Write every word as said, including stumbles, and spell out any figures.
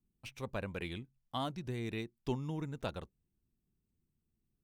പരമ്പരയിൽ ആതിഥേയരെ തൊണ്ണൂറിന് തകർത്തു